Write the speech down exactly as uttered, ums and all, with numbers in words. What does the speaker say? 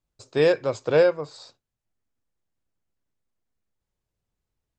te- das trevas.